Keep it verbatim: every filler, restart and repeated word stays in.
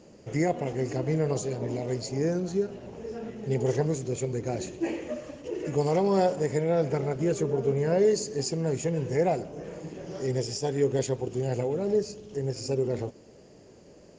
para que el camino no sea ni la reincidencia, ni por ejemplo situación de calle. Y cuando hablamos de generar alternativas y oportunidades, es en una visión integral. Es necesario que haya oportunidades laborales, es necesario que haya